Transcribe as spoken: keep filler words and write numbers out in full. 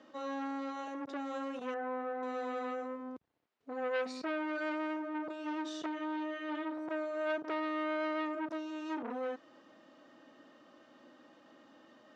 这样，我生的是何等的美。